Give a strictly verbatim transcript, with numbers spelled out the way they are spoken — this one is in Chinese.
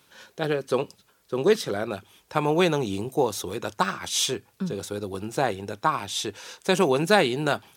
但是总总归起来呢，他们未能赢过所谓的大势，这个所谓的文在寅的大势。再说文在寅呢，